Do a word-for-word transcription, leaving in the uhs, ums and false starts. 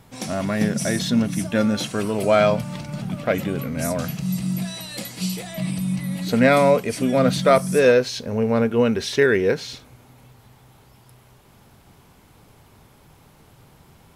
Um, I, I assume if you've done this for a little while, you probably do it in an hour. So now if we want to stop this and we want to go into Sirius,